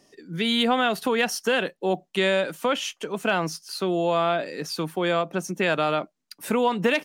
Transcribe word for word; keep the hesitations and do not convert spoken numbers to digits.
Vi har med oss två gäster och eh, först och främst så, så får jag presentera från direkt